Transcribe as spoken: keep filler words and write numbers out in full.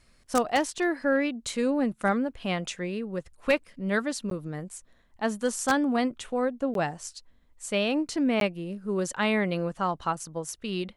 So Esther hurried to and from the pantry with quick, nervous movements as the sun went toward the west, saying to Maggie, who was ironing with all possible speed,